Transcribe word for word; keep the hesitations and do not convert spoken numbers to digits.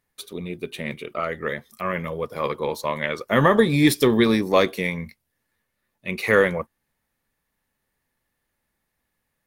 We need to change it. I agree. I don't even know what the hell the goal song is. I remember you used to really liking and caring what